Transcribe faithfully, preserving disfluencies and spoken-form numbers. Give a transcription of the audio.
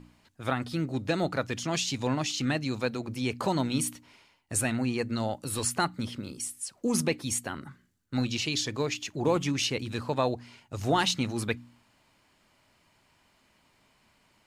W rankingu demokratyczności i wolności mediów według The Economist zajmuje jedno z ostatnich miejsc. Uzbekistan. Mój dzisiejszy gość urodził się i wychował właśnie w Uzbekistanie.